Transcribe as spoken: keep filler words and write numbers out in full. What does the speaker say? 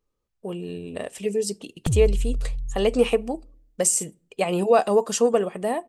والفليفرز الكتير اللي فيه خلتني احبه. بس يعني هو هو كشوربه لوحدها